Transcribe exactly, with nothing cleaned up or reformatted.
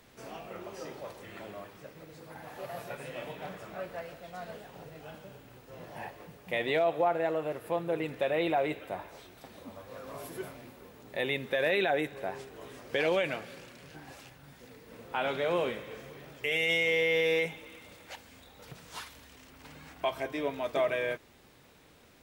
Que Dios guarde a los del fondo el interés y la vista. El interés y la vista. Pero bueno, a lo que voy. Eh, objetivos motores.